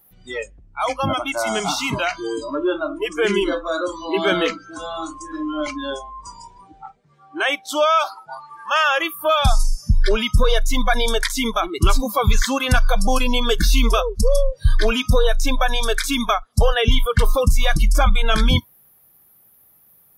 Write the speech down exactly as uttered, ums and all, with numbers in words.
Yeah. Au kama biti imemshinda, nipe mimi. Nipe mimi. Naitwa Maarifa. Ulipo yatimba nimetimba, nakufa vizuri na kaburi nimechimba. Ulipo yatimba nimetimba, ona ilivyo tofauti ya kitambi na mimi.